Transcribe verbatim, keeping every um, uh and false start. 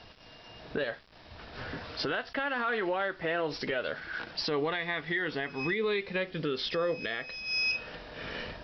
There. So that's kind of how you wire panels together. So what I have here is I have a relay connected to the strobe neck.